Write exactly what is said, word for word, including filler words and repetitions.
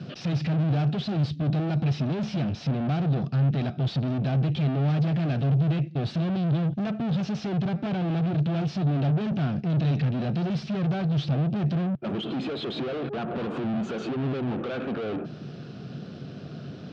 Seis candidatos se disputan la presidencia. Sin embargo, ante la posibilidad de que no haya ganador directo este domingo, la puja se centra para una virtual segunda vuelta entre el candidato de izquierda, Gustavo Petro, la justicia social, la profundización democrática.